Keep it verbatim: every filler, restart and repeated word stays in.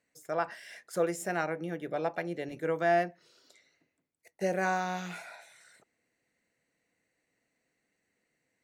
dostala k solistce Národního divadla paní Denigrové, která